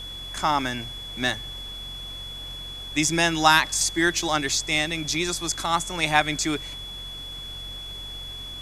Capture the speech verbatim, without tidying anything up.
common men. These men lacked spiritual understanding. Jesus was constantly having to